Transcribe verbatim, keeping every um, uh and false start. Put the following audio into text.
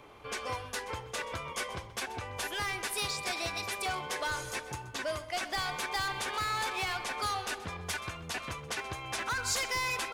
Знаете, что дядя Степа был когда-то моряком. Он шагает